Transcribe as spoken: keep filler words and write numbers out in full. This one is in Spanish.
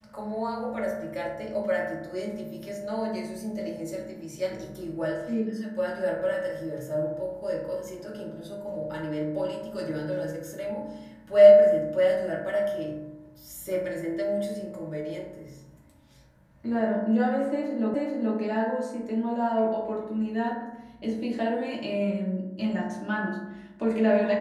¿Cómo hago para explicarte o para que tú identifiques, no, oye, eso es inteligencia artificial y que igual eso Sí, me puede ayudar para tergiversar un poco de cosas? Siento que incluso como a nivel político, llevándolo a ese extremo, puede, presen- puede ayudar para que se presenten muchos inconvenientes. claro. Yo a veces lo, lo que hago si tengo la oportunidad es fijarme en, en las manos, porque la verdad